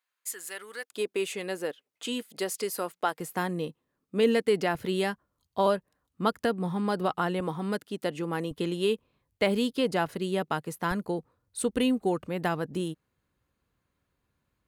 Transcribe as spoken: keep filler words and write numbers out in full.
اس ضرورت کے پیش نظر چیف جسٹس آف پاکستان نے ملت جعفریہ اور مکتب محمد و آل محمد کی ترجمانی کے لیے تحریک جعفریہ پاکستان کو سپریم کورٹ میں دعوت دی۔